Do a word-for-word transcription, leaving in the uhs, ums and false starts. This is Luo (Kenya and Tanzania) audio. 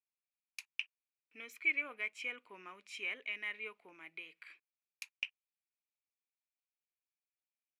Nus kiriwo gi achiel kuom auchiel en ariyo kuom adek.